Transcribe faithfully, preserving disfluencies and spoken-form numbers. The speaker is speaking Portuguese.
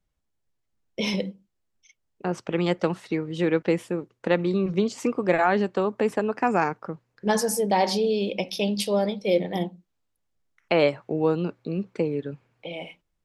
Nossa, pra mim é tão frio, juro. Eu penso, pra mim, vinte e cinco graus, já tô pensando no casaco. Na sua cidade é quente o ano inteiro, né? É, o ano inteiro. É.